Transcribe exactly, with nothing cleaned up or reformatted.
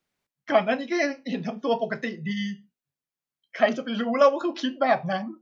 ก่อนหน้านี้ก็ยังเห็นทำตัวปกติดี ใครจะไปรู้เล่าว่าเขาคิดแบบนั้น